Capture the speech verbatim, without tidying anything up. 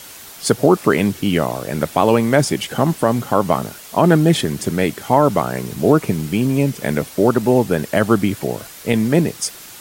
Support for N P R and the following message come from Carvana, on a mission to make car buying more convenient and affordable than ever before. In minutes,